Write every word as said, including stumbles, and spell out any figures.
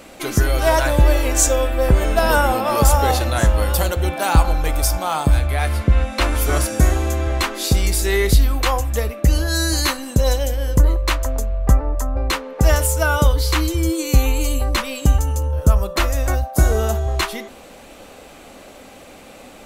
Your girl tonight. So very long. It'll be a special night, bro. Turn up your dial, I'ma make you smile. I got you. Trust me. She said she want that good love. That's all she needs. And I'ma give it to her. She